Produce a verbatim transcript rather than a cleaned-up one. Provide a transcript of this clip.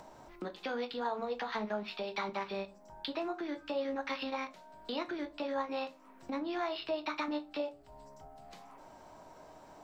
無期懲役は重いと反論していたんだぜ。気でも狂っているのかしら。いや狂ってるわね。何を愛していたためって、